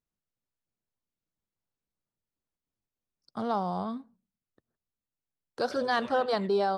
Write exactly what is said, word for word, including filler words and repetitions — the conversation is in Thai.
อ๋อเหรอก็คืองานเพิ่มอย่างเดียว